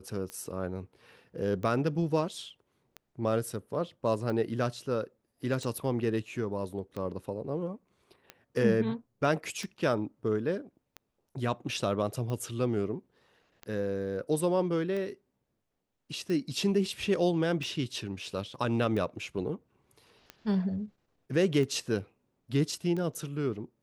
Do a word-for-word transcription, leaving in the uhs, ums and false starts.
Evet, evet, aynen. Ee, bende bu var. Maalesef var. Bazı hani ilaçla ilaç atmam gerekiyor bazı noktalarda falan ama Hı e, hı. ben küçükken böyle yapmışlar. Ben tam hatırlamıyorum. Ee, o zaman böyle işte içinde hiçbir şey olmayan bir şey içirmişler. Annem yapmış bunu. Hı hı. Ve geçti. Geçtiğini hatırlıyorum.